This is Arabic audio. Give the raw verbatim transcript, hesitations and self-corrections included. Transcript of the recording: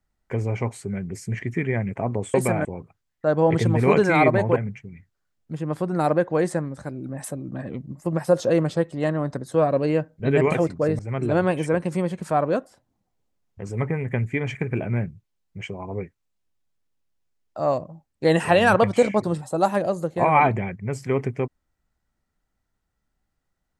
كذا شخص مات بس مش كتير يعني، اتعدى كويس الصابع ان صوابع. طيب هو مش لكن المفروض ان دلوقتي العربيه الموضوع كويسه؟ من شويه. مش المفروض ان العربيه كويسه ما تخل... ما يحصل ما... المفروض ما يحصلش اي مشاكل يعني وانت بتسوق العربيه ده لانها بتحوت دلوقتي، بس كويس؟ زمان لا زمان ما... مش زمان كده. كان في مشاكل في العربيات. زمان كان كان في مشاكل في الامان، مش العربيه. اه يعني حاليا يعني ما العربيات كانش. بتخبط ومش بيحصل لها حاجه قصدك اه، يعني ولا عادي إيه؟ عادي، الناس دلوقتي